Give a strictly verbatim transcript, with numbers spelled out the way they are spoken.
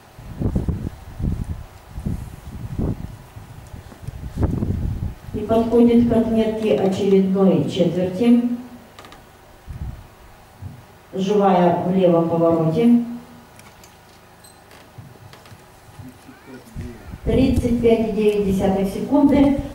И подходит к отметке очередной четверти, живая в левом повороте. тридцать пять и девять десятых секунды.